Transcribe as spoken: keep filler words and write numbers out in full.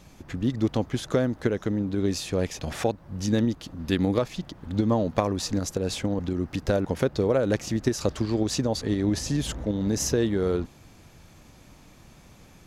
public, d'autant plus quand même que la commune de Grésy-sur-Aix est en forte dynamique démographique. Demain, on parle aussi de l'installation de l'hôpital. En fait, voilà, l'activité sera toujours aussi dense. Et aussi, ce qu'on essaye